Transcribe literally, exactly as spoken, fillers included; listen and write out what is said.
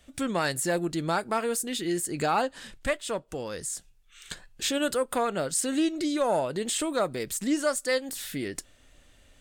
Kumpel meint, sehr gut, die mag Marius nicht, ist egal. Pet Shop Boys. Sinead O'Connor, Celine Dion, den Sugar Babes, Lisa Stanfield,